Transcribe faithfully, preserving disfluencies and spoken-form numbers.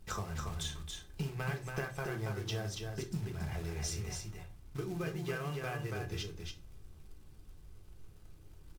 خواهد بود. این مرد در فرایند جذب به این مرحله رسیده. به او و دیگران وعده داده شد